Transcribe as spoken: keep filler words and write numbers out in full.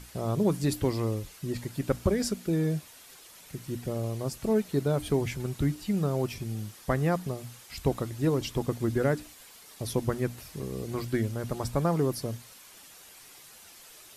А, ну вот здесь тоже есть какие-то пресеты, какие-то настройки, да, все, в общем, интуитивно, очень понятно, что как делать, что как выбирать. Особо нет э, нужды на этом останавливаться.